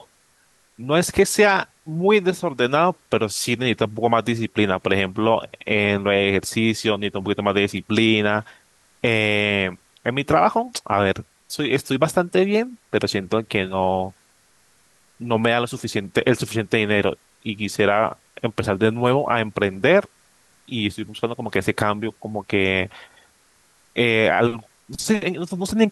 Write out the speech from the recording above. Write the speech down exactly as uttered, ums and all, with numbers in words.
No es que sea muy desordenado, pero sí necesita un poco más de disciplina. Por ejemplo, en los ejercicios necesito un poquito más de disciplina. Eh, en mi trabajo, a ver, soy, estoy bastante bien, pero siento que no, no me da lo suficiente, el suficiente dinero y quisiera empezar de nuevo a emprender y estoy buscando como que ese cambio, como que eh, al- no sé, no, no sé ni en